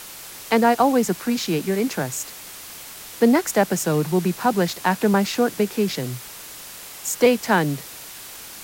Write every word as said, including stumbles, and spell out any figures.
And I always appreciate your interest. The next episode will be published after my short vacation. Stay tuned.